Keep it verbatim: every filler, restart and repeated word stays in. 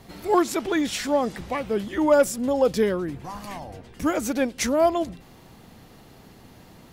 forcibly shrunk by the U S military. Wow. President Donald